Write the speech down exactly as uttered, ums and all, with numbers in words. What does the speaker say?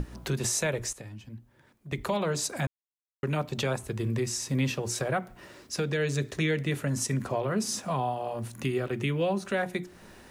to the set extension. The colors and were not adjusted in this initial setup, so there is a clear difference in colors of the L E D walls graphic.